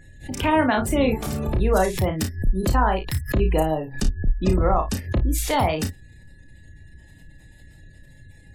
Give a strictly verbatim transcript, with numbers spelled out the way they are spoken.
And caramel too. You open, you type, you go. You rock, you stay.